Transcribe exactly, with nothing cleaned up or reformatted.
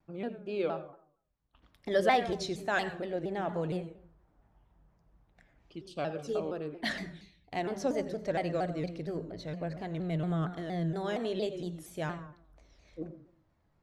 Mio Dio. Lo sai chi ci sta in quello di Napoli? Chi c'è, per Sì. favore? Eh, non so se tu te la ricordi perché tu c'hai qualche anno in meno, ma eh, Noemi Letizia.